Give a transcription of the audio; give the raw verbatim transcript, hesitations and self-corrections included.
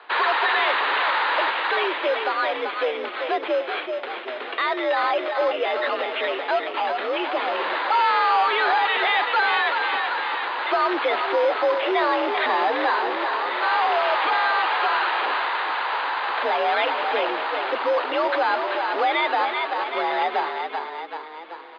Exclusive behind the scenes footage and live audio commentary of every game. Oh, you heard it here first! From just four forty-nine per month. Player X Springs. Support your club whenever, wherever.